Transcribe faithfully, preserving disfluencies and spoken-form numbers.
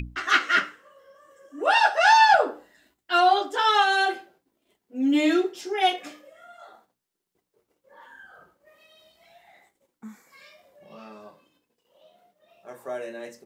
Woohoo! Old dog. New trick. Wow. Our Friday nights